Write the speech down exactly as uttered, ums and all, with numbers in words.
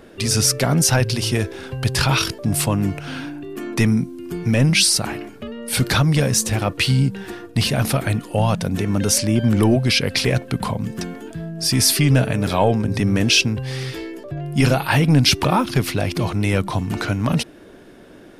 Dieses ganzheitliche Betrachten von dem Menschsein. Für Kamya ist Therapie nicht einfach ein Ort, an dem man das Leben logisch erklärt bekommt. Sie ist vielmehr ein Raum, in dem Menschen ihrer eigenen Sprache vielleicht auch näher kommen können. Manch